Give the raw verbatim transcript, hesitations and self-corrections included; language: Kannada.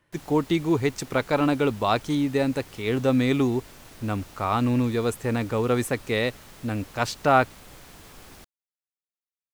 ಕೋಟಿಗೂ ಹೆಚ್ಚ್ ಪ್ರಕರಣಗಳು ಬಾಕಿ ಇದೆ ಅಂತ ಕೇಳ್ದ ಮೇಲೂ ನಮ್ ಕಾನೂನು ವ್ಯವಸ್ಥೆನ ಗೌರವಿಸಕ್ಕೆ ನಂಗ್ ಕಷ್ಟ ಆಗ್ತಿದೆ.